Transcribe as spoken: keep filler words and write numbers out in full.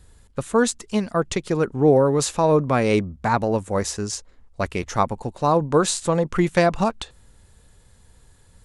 The first inarticulate roar was followed by a babble of voices, like a tropical cloud bursts on a prefab hut.